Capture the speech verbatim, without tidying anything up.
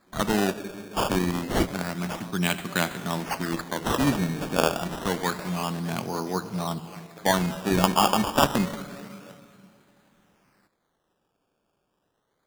other the uh, my supernatural graphic novel series called Seasons that I'm still working on, and that we're working on volume two. I'm I'm stuck in